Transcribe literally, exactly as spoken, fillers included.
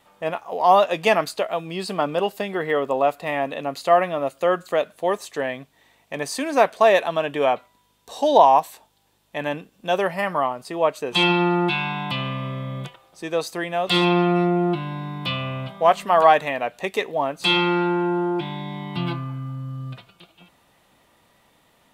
And I'll, again, I'm, start, I'm using my middle finger here with the left hand, and I'm starting on the third fret, fourth string. And as soon as I play it, I'm going to do a pull off and then another hammer on. See, watch this. See those three notes? Watch my right hand. I pick it once.